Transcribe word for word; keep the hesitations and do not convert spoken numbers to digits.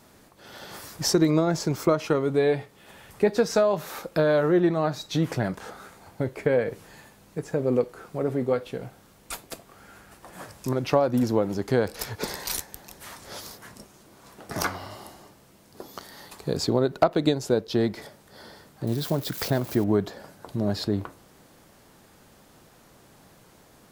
You're sitting nice and flush over there. Get yourself a really nice G-clamp. Okay, let's have a look. What have we got here? I'm going to try these ones, okay? Okay, so you want it up against that jig, and you just want to clamp your wood nicely.